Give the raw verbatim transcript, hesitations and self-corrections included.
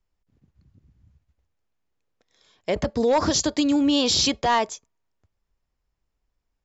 это плохо что ты не умеешь считать